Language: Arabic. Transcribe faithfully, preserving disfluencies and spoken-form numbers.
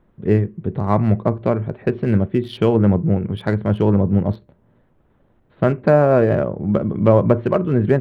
بإيه، بتعمُّق أكتر، هتحس إن ما فيش شغل مضمون، ما فيش حاجة اسمها شغل مضمون أصلًا. فأنت ب ب بس برضه نسبيًا